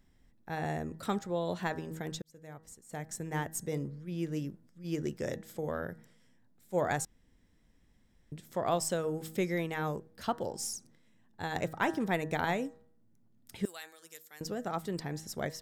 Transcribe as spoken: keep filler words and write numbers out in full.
um, comfortable having friendships with the opposite sex, and that's been really, really good for for us. For also figuring out couples. Uh, if I can find a guy who I'm really good friends with, oftentimes his wife's